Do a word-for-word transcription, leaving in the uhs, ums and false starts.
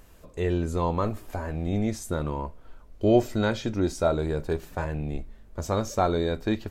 الزاماً فنی نیستن و قفل نشید روی صلاحیت‌های فنی. مثلا صلاحیتایی که